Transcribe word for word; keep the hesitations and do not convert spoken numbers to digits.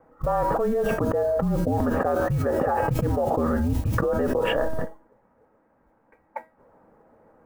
مردهایش با دستور قورمه‌سبزی و تهیه ماکارونی بیگانه باشند.